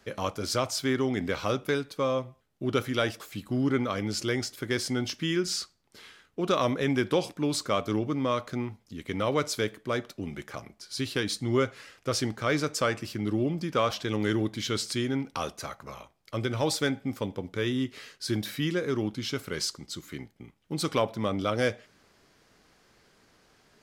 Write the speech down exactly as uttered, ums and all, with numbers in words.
eine Art Ersatzwährung in der Halbwelt war oder vielleicht Figuren eines längst vergessenen Spiels oder am Ende doch bloß Garderobenmarken, ihr genauer Zweck bleibt unbekannt. Sicher ist nur, dass im kaiserzeitlichen Rom die Darstellung erotischer Szenen Alltag war. An den Hauswänden von Pompeji sind viele erotische Fresken zu finden. Und so glaubte man lange,